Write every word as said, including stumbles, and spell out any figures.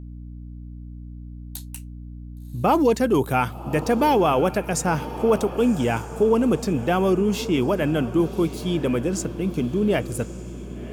Babu wata doka da ta ba wa wata ƙasa ko wata ƙungiya ko wani mutum damar rushe waɗannan dokoki da Majalisar Ɗinkin Duniya ta zartar.